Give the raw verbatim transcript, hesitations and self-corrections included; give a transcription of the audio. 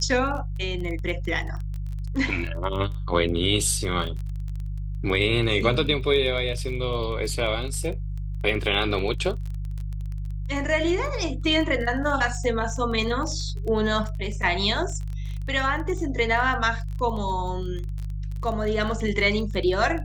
hecho en el tres plano. No, buenísimo. Bueno, ¿y cuánto Sí. tiempo lleváis haciendo ese avance? ¿Vais entrenando mucho? En realidad estoy entrenando hace más o menos unos tres años, pero antes entrenaba más como, como digamos, el tren inferior,